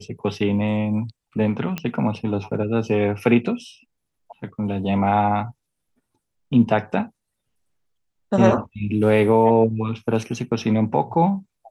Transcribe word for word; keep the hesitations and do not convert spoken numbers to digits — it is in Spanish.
se cocinen dentro, así como si los fueras a hacer fritos, o sea, con la yema intacta. Ajá. Y luego esperas que se cocine un poco